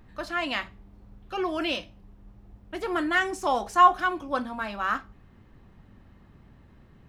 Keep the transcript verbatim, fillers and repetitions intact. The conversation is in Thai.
ก็ใช่ไงก็รู้นี่แล้วจะมานั่งโศกเศร้าข้ามครวญทำไมวะ